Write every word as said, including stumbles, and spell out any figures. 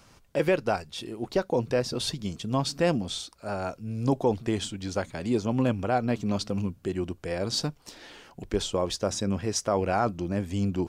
É verdade. O que acontece é o seguinte, nós temos, uh, no contexto de Zacarias, vamos lembrar, né, que nós estamos no período persa, o pessoal está sendo restaurado, né, vindo